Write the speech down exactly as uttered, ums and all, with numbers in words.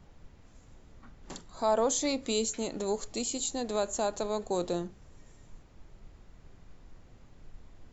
хорошие песни двух тысячно двадцатого года